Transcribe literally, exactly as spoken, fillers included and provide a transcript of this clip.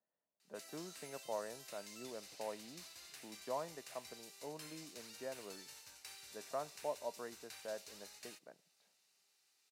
The two Singaporeans are new employees who joined the company only in January, the transport operator said in a statement.